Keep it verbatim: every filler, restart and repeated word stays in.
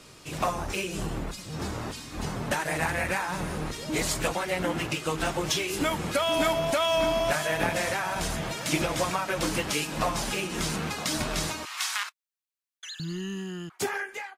R E Da da da da da. It's the one and only Digo Double G. Snoop Dogg. Snoop Dogg. Da da da da da. You know I'm mobbing with the D R E. Mm. Turn down.